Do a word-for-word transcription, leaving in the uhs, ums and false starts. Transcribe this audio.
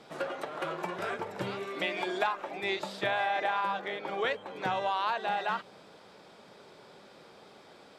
من لحن الشارع غنوتنا وعلى لحن